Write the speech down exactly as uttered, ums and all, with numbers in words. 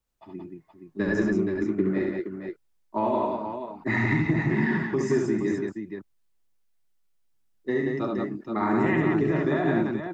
لازم لازم بالماء. اه. بص يا سيدي، انت مع نعمة كده فعلا